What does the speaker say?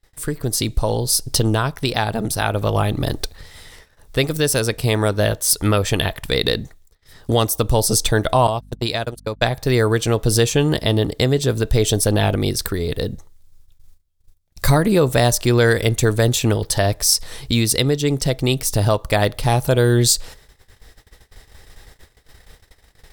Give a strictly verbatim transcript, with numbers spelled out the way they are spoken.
frequency pulse to knock the atoms out of alignment. Think of this as a camera that's motion activated. Once the pulse is turned off, the atoms go back to the original position and an image of the patient's anatomy is created. Cardiovascular interventional techs use imaging techniques to help guide catheters,